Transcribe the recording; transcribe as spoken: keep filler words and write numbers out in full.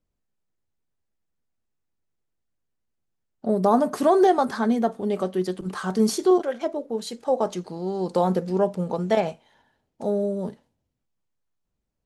어, 나는 그런 데만 다니다 보니까 또 이제 좀 다른 시도를 해보고 싶어가지고 너한테 물어본 건데, 어,